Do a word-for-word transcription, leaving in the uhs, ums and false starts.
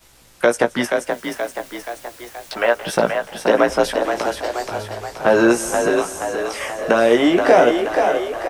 Casca-pis, casca-pis, casca-pis, casca-pis, metros, sabe? É mais fácil, é mais fácil, é mais fácil. Às vezes, às vezes, daí, cara,